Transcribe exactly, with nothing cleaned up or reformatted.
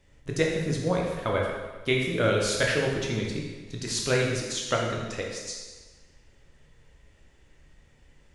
The death of his wife, however, gave the Earl a special opportunity to display his extravagant tastes.